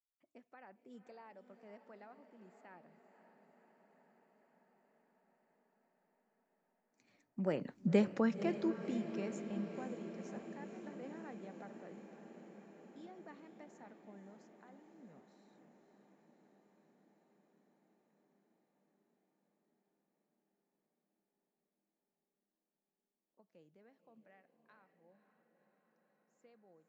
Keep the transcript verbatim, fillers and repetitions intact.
Es para ti, claro, porque después la vas a utilizar. Bueno, después que tú piques en cuadritos esas carnes, las dejas allí apartaditas. Y ahí vas a empezar con los aliños. Ok, debes comprar ajo, cebolla.